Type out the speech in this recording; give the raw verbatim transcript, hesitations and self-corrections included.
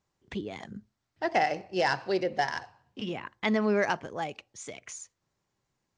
p.m. Okay. Yeah, we did that. Yeah. And then we were up at like six.